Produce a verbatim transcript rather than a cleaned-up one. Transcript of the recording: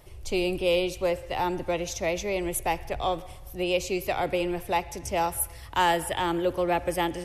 to engage with um, the British Treasury in respect of the issues that are being reflected to us as um, local representatives